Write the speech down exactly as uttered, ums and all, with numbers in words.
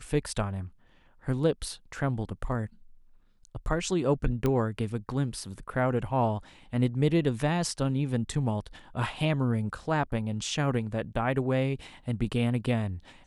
fixed on him. Her lips trembled apart. A partially opened door gave a glimpse of the crowded hall and admitted a vast uneven tumult, a hammering, clapping, and shouting that died away and began again,